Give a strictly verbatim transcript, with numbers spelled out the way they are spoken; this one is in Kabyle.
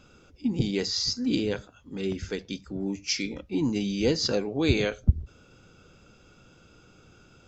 Ini-as sliɣ, ma ifak-ik wučči, ini-as ṛwiɣ.